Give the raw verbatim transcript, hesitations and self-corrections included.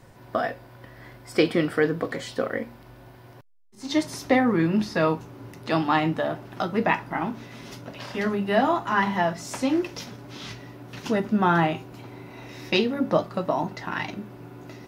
but stay tuned for the bookish story. This is just a spare room, so don't mind the ugly background. But here we go. I have synced with my favorite book of all time.